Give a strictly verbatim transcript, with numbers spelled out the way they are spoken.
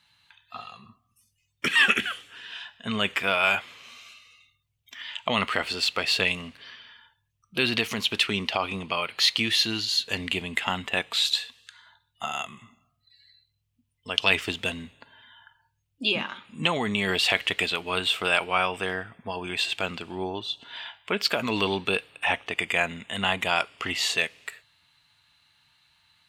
Um, and like, uh, I want to preface this by saying there's a difference between talking about excuses and giving context. Um, like life has been yeah nowhere near as hectic as it was for that while there while we suspended the rules, but it's gotten a little bit hectic again, and I got pretty sick